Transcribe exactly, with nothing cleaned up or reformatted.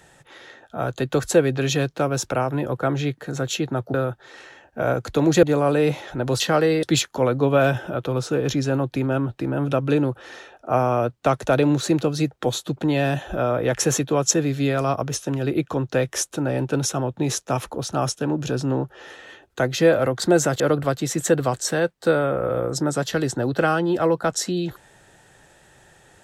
Teď to chce vydržet a ve správný okamžik začít nakupovat. K tomu, že dělali, nebo začali spíš kolegové, tohle je řízeno týmem, týmem v Dublinu, a tak tady musím to vzít postupně, jak se situace vyvíjela, abyste měli i kontext, nejen ten samotný stav k osmnáctému březnu. Takže rok, jsme zač- rok dva tisíce dvacet jsme začali s neutrální alokací.